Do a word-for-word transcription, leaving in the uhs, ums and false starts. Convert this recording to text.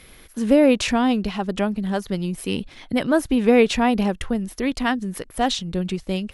It's very trying to have a drunken husband, you see, and it must be very trying to have twins three times in succession, don't you think?